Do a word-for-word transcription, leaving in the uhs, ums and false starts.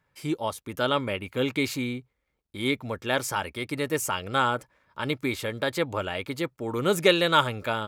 हीं ओस्पितालां मॅडिकल केशी, एक म्हटल्यार सारकें कितें तें सांगनात आनी पेशंटाचे भलायकेचें पडूनच गेल्लें ना हांकां.